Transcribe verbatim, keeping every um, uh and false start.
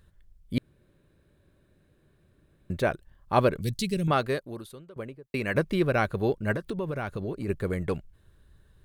என்றால் அவர் வெற்றிகரமாக ஒரு சொந்த வணிகத்தை நடத்தியவராகவோ நடத்துபவராகவோ இருக்க வேண்டும்.